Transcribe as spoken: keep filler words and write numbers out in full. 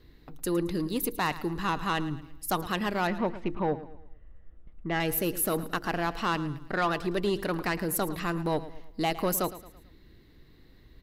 จนถึงยี่สิบแปดกุมภาพันธ์สองพันห้าร้อยหกสิบหกนายเสกสมอัครพันธ์รองอธิบดีกรมการขนส่งทางบกและโฆษก